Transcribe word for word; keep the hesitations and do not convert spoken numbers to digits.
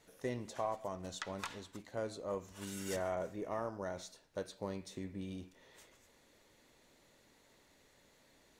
thin top on this one is because of the uh, the armrest that's going to be